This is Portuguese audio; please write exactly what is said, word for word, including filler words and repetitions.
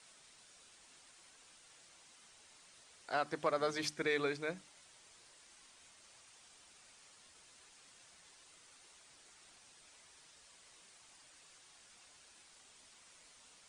A temporada das estrelas, né?